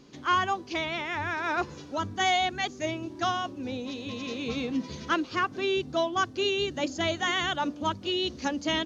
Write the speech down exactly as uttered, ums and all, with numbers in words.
I don't care what they may think of me. I'm happy-go-lucky, they say that I'm plucky, content